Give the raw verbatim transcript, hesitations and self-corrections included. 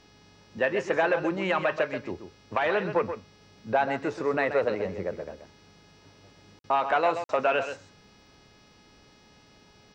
Jadi segala bunyi yang macam itu, violent pun, dan itu seruna itu tadi yang saya katakan. Uh, kalau saudara